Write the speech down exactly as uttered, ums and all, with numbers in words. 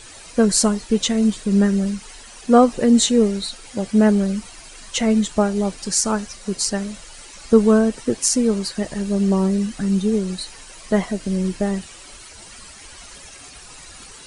though sight be changed from memory, love ensures what memory, changed by love to sight, would say, the word that seals for ever mine and yours the heavenly bed.